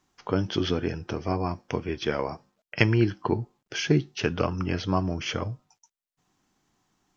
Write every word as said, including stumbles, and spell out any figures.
W końcu zorientowała, powiedziała: — Emilku, przyjdźcie do mnie z mamusią.